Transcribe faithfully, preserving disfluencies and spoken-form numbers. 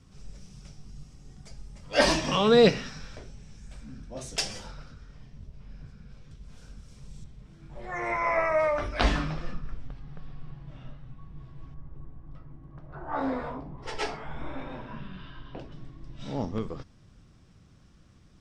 Arne! Wasser. Oh, over.